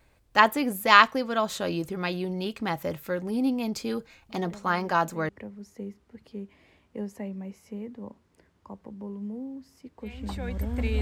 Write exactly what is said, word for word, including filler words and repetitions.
That's exactly what I'll show you through my unique method for leaning into and applying God's word. Para vocês, porque eu saí mais cedo, ó. Copa bolo mousse, coxinha.